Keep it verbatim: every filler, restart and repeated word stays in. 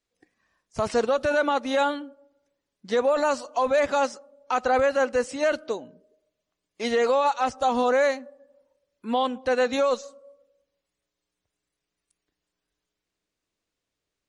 sacerdote de Madián, llevó las ovejas a través del desierto y llegó hasta Joré, monte de Dios.